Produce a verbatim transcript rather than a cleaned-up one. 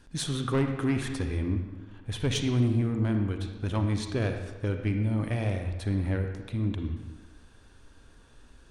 This was a great grief to him, especially when he remembered that on his death there would be no heir to inherit the kingdom.